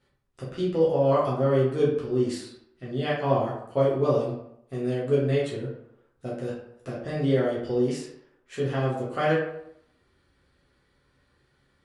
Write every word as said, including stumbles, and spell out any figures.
The people are a very good police, and yet are quite willing, in their good nature, that the stipendiary police should have the credit